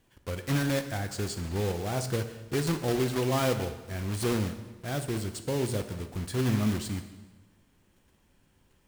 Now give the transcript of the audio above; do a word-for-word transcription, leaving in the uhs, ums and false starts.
But internet access in rural Alaska isn't always reliable and resilient, as was exposed after the Quintillion undersea